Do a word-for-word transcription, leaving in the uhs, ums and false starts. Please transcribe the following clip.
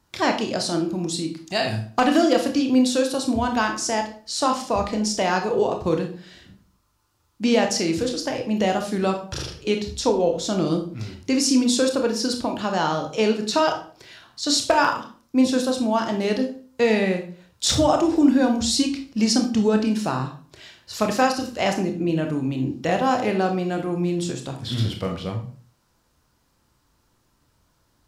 reagerer sådan på musik. Ja, ja. Og det ved jeg, fordi min søsters mor engang satte så fucking stærke ord på det. Vi er til fødselsdag, min datter fylder et, to år, sådan noget. Mm. Det vil sige, at min søster på det tidspunkt har været elleve tolv. Så spørger min søsters mor, Annette, øh, tror du, hun hører musik, ligesom du og din far? For det første er sådan lidt, mener du min datter, eller mener du min søster? Jeg synes, jeg spørger mig så.